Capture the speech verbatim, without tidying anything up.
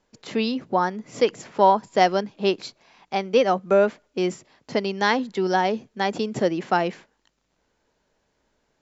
three one six four seven H and date of birth is twenty nine July nineteen thirty five